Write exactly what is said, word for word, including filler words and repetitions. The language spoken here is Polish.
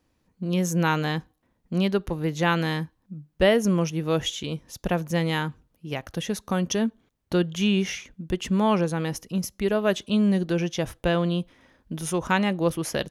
nieznane, niedopowiedziane, bez możliwości sprawdzenia, jak to się skończy, to dziś być może zamiast inspirować innych do życia w pełni, do słuchania głosu serca,